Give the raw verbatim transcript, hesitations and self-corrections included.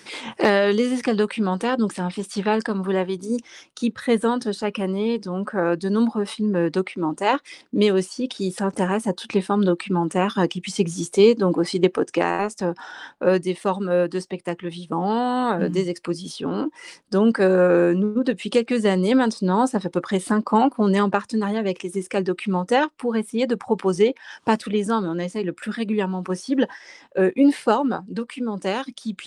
Heu, les escales documentaires, donc c'est un festival, comme vous l'avez dit, qui présente chaque année donc heu, de nombreux films, heu, documentaires, mais aussi qui s'intéresse à toutes les formes documentaires, heu, qui puissent exister, donc aussi des podcasts, heu heu, des formes, heu, de spectacles vivants, heu, Mmh. des expositions. Donc heu, nous, depuis quelques années maintenant, ça fait à peu près cinq ans qu'on est en partenariat avec les escales documentaires pour essayer de proposer, pas tous les ans, mais on essaye le plus régulièrement possible, heu, une forme documentaire qui pui